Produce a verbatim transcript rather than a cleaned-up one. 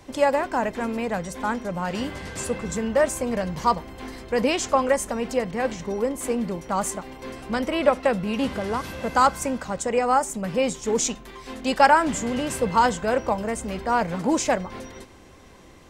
किया गया। कार्यक्रम में राजस्थान प्रभारी सुखजिंदर सिंह रंधावा, प्रदेश कांग्रेस कमेटी अध्यक्ष गोविंद सिंह डोटासरा, मंत्री डॉक्टर बी डी कल्ला, प्रताप सिंह खाचरियावास, महेश जोशी, टीकाराम जूली, सुभाष गर्ग, कांग्रेस नेता रघु शर्मा,